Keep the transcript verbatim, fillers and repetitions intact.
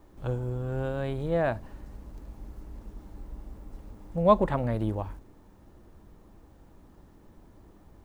เออเฮียมึงว่ากูทำไงดีวะ